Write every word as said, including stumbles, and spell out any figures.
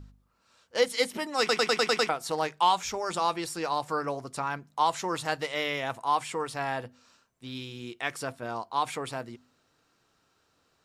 It's it's been like, like, like, like, like so like offshores obviously offer it all the time. Offshores had the A A F. Offshores had the X F L. Offshores had the